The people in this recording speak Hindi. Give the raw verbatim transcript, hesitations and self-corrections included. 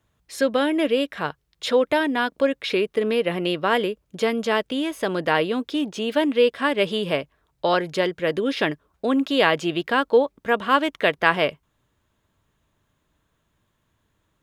सुबर्णरेखा छोटा नागपुर क्षेत्र में रहने वाले जनजातीय समुदायों की जीवन रेखा रही है और जल प्रदूषण उनकी आजीविका को प्रभावित करता है।